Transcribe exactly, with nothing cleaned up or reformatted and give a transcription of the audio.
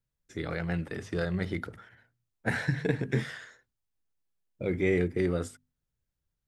Sí, obviamente, Ciudad de México. Ok, ok, vas.